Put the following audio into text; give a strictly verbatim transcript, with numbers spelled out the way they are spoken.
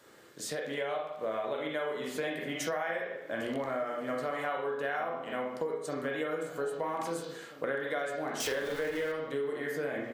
just hit me up. Uh, let me know what you think if you try it and you want to, you know, tell me how it worked out. You know, put some videos, responses, whatever you guys want. Share the video. Do what you're saying.